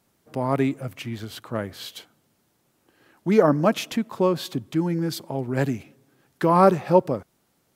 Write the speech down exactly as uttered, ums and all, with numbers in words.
body of Jesus Christ. We are much too close to doing this already. God help us.